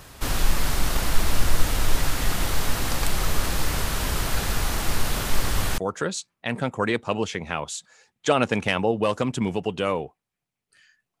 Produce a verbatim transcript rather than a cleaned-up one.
Fortress and Concordia Publishing House. Jonathan Campbell, welcome to Movable Do.